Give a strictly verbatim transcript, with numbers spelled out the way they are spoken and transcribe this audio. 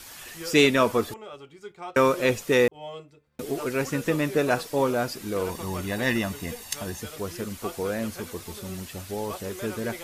Sí, no, por supuesto. Pero este, recientemente las olas lo, lo volví a leer, y aunque a veces puede ser un poco denso porque son muchas voces, etcétera,